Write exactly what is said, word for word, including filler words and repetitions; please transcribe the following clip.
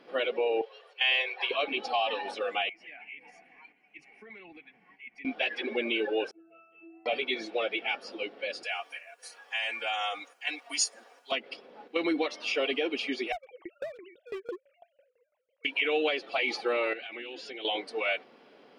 incredible, and the opening titles are amazing. Yeah, it's, it's criminal that it, it didn't, that didn't win the awards. I think it is one of the absolute best out there. And um, and we like when we watch the show together, which usually happens, it always plays through, and we all sing along to it.